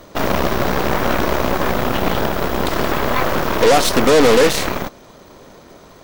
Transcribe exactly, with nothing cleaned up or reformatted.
What's the burner list?